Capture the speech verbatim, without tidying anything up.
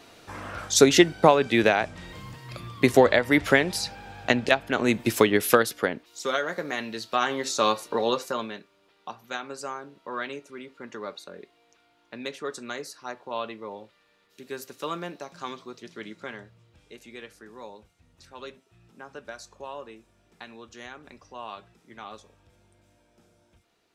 So you should probably do that before every print and definitely before your first print. So what I recommend is buying yourself a roll of filament off of Amazon or any three D printer website, and make sure it's a nice high quality roll, because the filament that comes with your three D printer, if you get a free roll, is probably not the best quality and will jam and clog your nozzle.